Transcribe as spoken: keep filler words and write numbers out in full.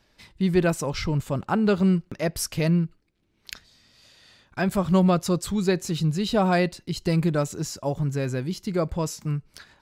wie wir das auch schon von anderen Apps kennen. Einfach nochmal zur zusätzlichen Sicherheit. Ich denke, das ist auch ein sehr, sehr wichtiger Posten.